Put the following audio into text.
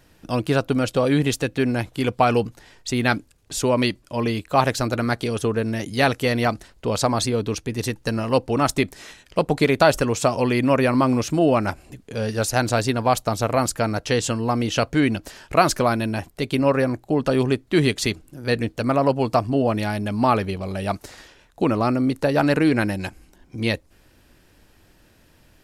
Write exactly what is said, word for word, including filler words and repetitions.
On kisattu myös tuo yhdistetyn kilpailu. Siinä Suomi oli kahdeksantena mäkiosuuden jälkeen ja tuo sama sijoitus piti sitten loppuun asti. Loppukiritaistelussa oli Norjan Magnus Moen ja hän sai siinä vastaansa Ranskan Jason Lamy-Chappuin. Ranskalainen teki Norjan kultajuhlit tyhjiksi venyttämällä lopulta Moenia ennen maaliviivalle ja kuunnellaan mitä Janne Ryynänen miettii.